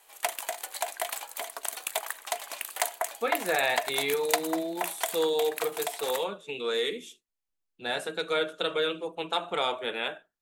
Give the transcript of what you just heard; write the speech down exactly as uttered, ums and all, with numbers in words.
Pois é, eu sou professor de inglês, né? Só que agora eu tô trabalhando por conta própria, né?